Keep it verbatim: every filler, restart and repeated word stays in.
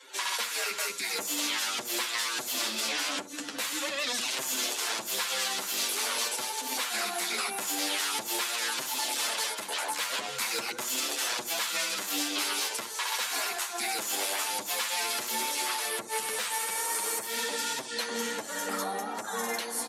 All artists